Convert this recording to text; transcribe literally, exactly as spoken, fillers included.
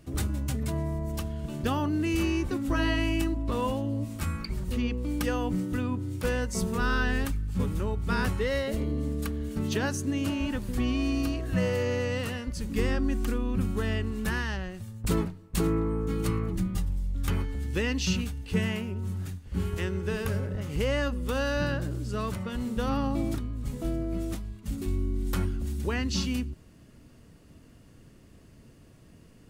Don't need the rainbow, keep your bluebirds flying for nobody. Just need a feeling to get me through the red night. Then she came and the heavens opened up. When she